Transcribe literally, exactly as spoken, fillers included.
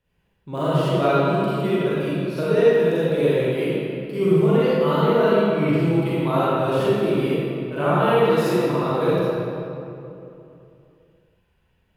महर्षि वाल्मीकि के प्रति सदैव कृतज्ञ रहेंगे कि उन्होंने आने वाली पीढ़ियों के मार्गदर्शन के लिए रामायण जैसे महाग्रंथ